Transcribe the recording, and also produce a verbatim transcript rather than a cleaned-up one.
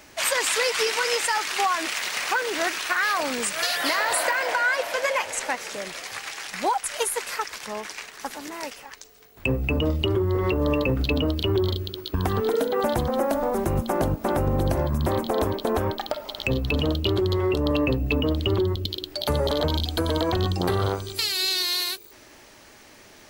So Sleepy, you've won yourself one hundred pounds. Now stand by for the next question. What is the capital of America?